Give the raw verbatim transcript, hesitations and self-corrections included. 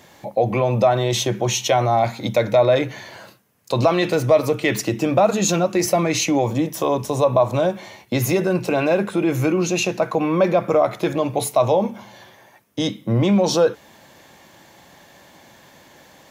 oglądanie się po ścianach i tak dalej, to dla mnie to jest bardzo kiepskie. Tym bardziej, że na tej samej siłowni, co, co zabawne, jest jeden trener, który wyróżnia się taką mega proaktywną postawą i mimo, że